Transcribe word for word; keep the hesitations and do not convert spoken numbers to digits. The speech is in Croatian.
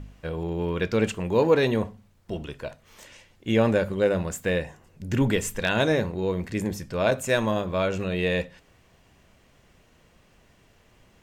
u retoričkom govorenju publika. I onda ako gledamo s te druge strane u ovim kriznim situacijama, važno je